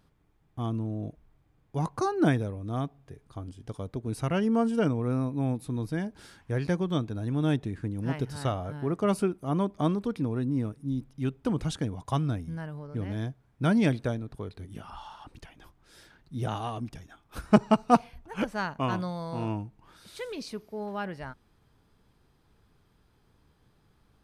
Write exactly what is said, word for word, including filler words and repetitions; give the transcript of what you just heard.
あの分かんないだろうなって感じだから、特にサラリーマン時代の俺のそのねやりたいことなんて何もないというふうに思っててさ、はいはいはい、俺からするあのあの時の俺に言っても確かに分かんないよね。なるほどね。何やりたいのとか言っていやーみたいないやーみたいななんかさ、あのーうん、趣味趣向はあるじゃん。